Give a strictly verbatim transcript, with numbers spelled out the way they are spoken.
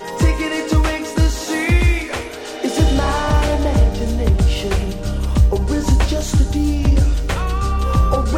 Taking it to ecstasy. Is it my imagination, or is it just a deal?